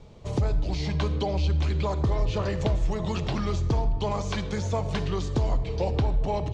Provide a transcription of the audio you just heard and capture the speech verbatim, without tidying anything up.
Trop je suis dedans, j'ai pris de la coche. J'arrive en fuego, je brûle le stop. Dans la cité ça vide le stock. Hop hop hop.